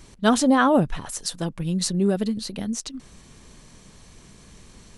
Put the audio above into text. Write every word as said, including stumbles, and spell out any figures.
Not an hour passes without bringing some new evidence against him.